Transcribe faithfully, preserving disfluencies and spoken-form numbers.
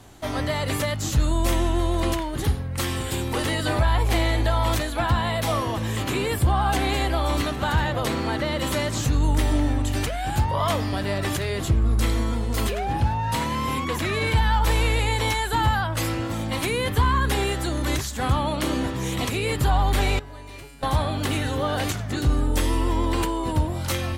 My daddy said shoot with his right hand on his rifle. He swore it on the Bible. My daddy said shoot. Oh, my daddy said shoot. Cause he held me in his arms and he taught me to be strong. And he told me when he's gone, he's what you do.